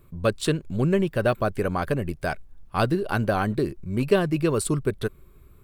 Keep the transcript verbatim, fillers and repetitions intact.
பச்சன் முன்னணி கதாபாத்திரமாக நடித்தார், அது அந்த ஆண்டு மிக அதிக வசூல் பெற்ற.